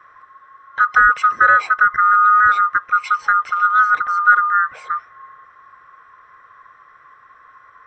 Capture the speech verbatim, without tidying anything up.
Да ты очень хорошо только не можешь подключиться к телевизору к Sberbox.